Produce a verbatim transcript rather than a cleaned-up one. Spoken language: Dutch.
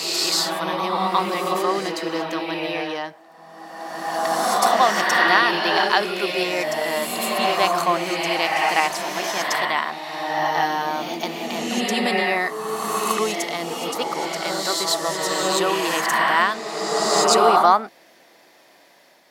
is van een heel ander niveau natuurlijk dan wanneer je het gewoon hebt gedaan, dingen uitprobeert, uh, de feedback gewoon heel direct krijgt van wat je hebt gedaan. Uh, en, en op die manier groeit en ontwikkelt. En dat is wat uh, Zoe heeft gedaan. Zoe Wan